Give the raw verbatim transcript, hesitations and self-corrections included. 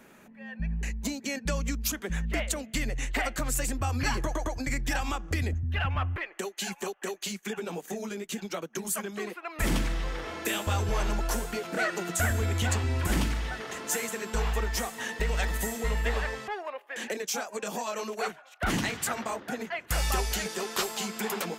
You ain't getting dough, you trippin'. Bitch, don't get it. Have a conversation about me. Broke, broke, broke, nigga, get out my business. Get out my business. Don't keep, don't, don't keep flipping. I'm a fool in the kitchen, drop a deuce in a minute. Down by one, I'm a cook, big back over two in the kitchen. J's in the dope for the drop. They gon' act a fool when I'm feelin'. In the trap with the heart on the way. I ain't talking about penny. Don't keep, don't, don't keep flipping. I'm a